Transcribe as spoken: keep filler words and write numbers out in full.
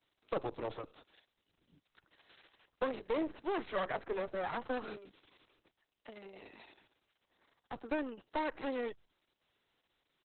på ett bra sätt? Oj, det är en svår fråga skulle jag säga. Alltså, eh, att vänta kan ju